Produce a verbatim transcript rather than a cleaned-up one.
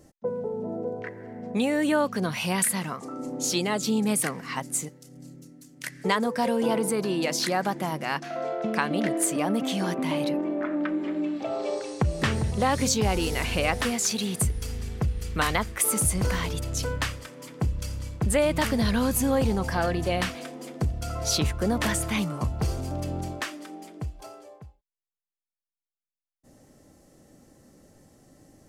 ニューヨークのヘアサロンシナジーメゾン初ナノカロイヤルゼリーやシアバターが髪にツヤめきを与える。ラグジュアリーなヘアケアシリーズマナックススーパーリッチ。贅沢なローズオイルの香りで至福のバスタイムを。